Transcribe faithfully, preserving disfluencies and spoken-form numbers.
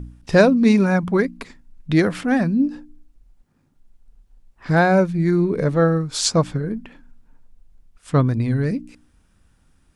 Tell me, Lampwick, dear friend, have you ever suffered from an earache?